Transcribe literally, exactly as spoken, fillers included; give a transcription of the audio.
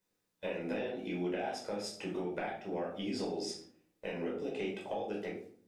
And then he would ask us to go back to our easels and replicate all the te-